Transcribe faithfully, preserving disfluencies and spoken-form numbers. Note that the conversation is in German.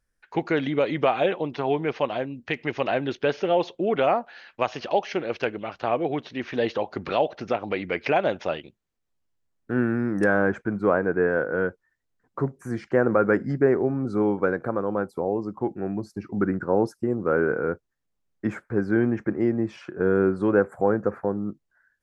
Gucke lieber überall und hol mir von einem, pick mir von einem das Beste raus. Oder, was ich auch schon öfter gemacht habe, holst du dir vielleicht auch gebrauchte Sachen bei eBay Kleinanzeigen. Mm, ja, ich bin so einer, der äh, guckt sich gerne mal bei eBay um, so, weil dann kann man auch mal zu Hause gucken und muss nicht unbedingt rausgehen, weil äh, ich persönlich bin eh nicht äh, so der Freund davon,